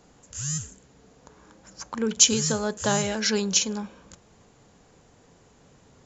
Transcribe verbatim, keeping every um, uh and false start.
включи золотая женщина